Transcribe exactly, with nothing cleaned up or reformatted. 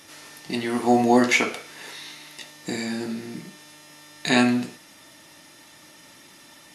in your home workshop. Um, and